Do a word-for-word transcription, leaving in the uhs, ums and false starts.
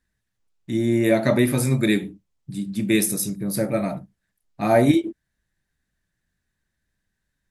e acabei fazendo grego, de, de besta, assim, que não serve pra nada. Aí,